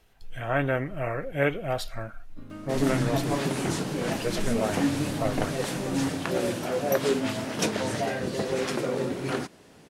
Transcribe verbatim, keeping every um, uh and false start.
Behind them are Ed Asner, Roland Russell, and Jessica Lange.